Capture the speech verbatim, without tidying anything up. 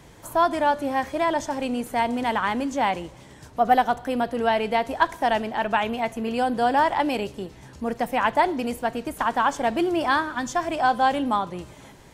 صادراتها خلال شهر نيسان من العام الجاري، وبلغت قيمة الواردات أكثر من أربعمائة مليون دولار أمريكي، مرتفعة بنسبة تسعة عشر بالمئة عن شهر آذار الماضي.